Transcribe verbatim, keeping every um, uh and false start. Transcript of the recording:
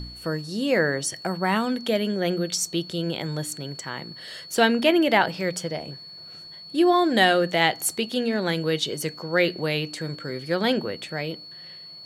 for years around getting language speaking and listening time, so I'm getting it out here today. You all know that speaking your language is a great way to improve your language, right?